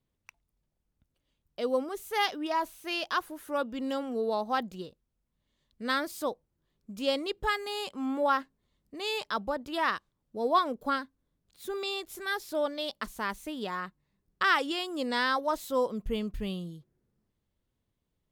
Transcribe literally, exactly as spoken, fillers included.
Ɛwom sɛ wiase afoforɔ binom wowɔ hɔ deɛ, nanso deɛ nnipa ne mmoa ne abɔdeɛ a wɔwɔ nkwa tumi tena so ne asase yaa a yɛn nyinaa wɔ so mprempren yi.